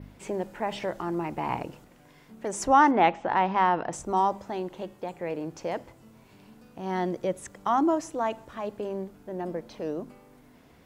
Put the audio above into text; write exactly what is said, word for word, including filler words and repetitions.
Seeing the pressure on my bag. For the swan necks, I have a small plain cake decorating tip, and it's almost like piping the number two.